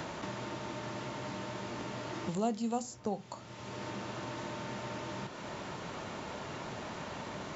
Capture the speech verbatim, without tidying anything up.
владивосток